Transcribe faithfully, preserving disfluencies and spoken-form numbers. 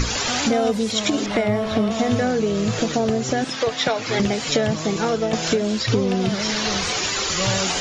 There will be street fairs from Kendall Lane, performances, workshops and lectures, and outdoor film screenings.